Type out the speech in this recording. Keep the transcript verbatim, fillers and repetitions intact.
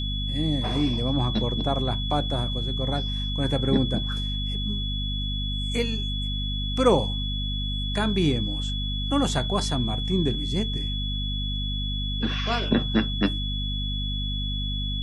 Eh, ahí le vamos a cortar las patas a José Corral con esta pregunta. El PRO, Cambiemos, ¿no lo sacó a San Martín del billete?